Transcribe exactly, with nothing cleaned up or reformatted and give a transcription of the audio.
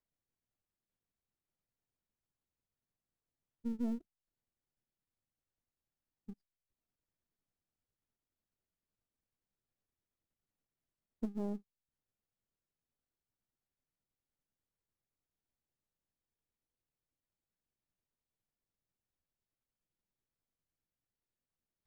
Ujú. Ujú.